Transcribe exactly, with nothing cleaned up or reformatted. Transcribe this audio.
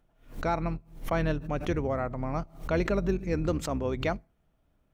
കാരണം ഫൈനൽ മറ്റൊരു പോരാട്ടമാണ്. കളിക്കളത്തിൽ എന്തും സംഭവിക്കാം.